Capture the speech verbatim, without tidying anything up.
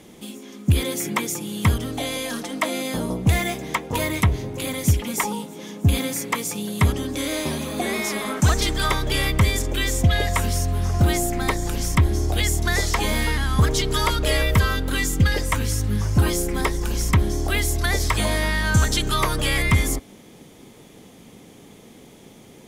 What you gon' get this Christmas? Christmas, Christmas, Christmas, yeah. What you gon' get for Christmas? Christmas, Christmas, Christmas, Christmas, yeah. What you gon' get this?